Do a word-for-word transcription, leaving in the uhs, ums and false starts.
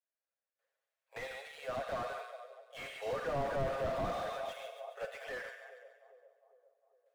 నేను ఈ ఆట ఆడను. ఈ బోర్డు ఆట ఆడిన ఆట నుంచి బ్రతికలేడు.